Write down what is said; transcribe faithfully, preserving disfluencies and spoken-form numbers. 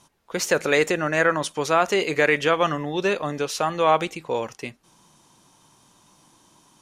Queste atlete non erano sposate e gareggiavano nude o indossando abiti corti.